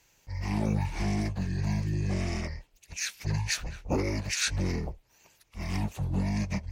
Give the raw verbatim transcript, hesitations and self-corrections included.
Now he had a little lamb, its fleece was white as snow, and everywhere that